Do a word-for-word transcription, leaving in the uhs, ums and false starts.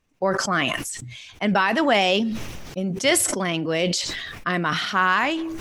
or clients. And by the way, in DISC language, I'm a high